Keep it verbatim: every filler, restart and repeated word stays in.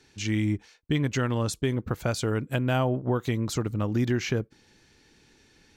being a journalist, being a professor, and, and now working sort of in a leadership